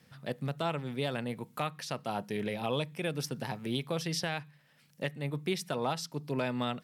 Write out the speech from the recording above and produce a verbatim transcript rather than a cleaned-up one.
että mä tarvin vielä niinku kaksisataa tyyliä allekirjoitusta tähän viikon sisään, että niinku pistä lasku tulemaan